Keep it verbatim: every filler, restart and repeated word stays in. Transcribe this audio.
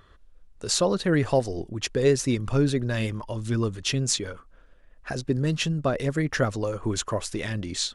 The solitary hovel, which bears the imposing name of Villa Vicencio, has been mentioned by every traveller who has crossed the Andes.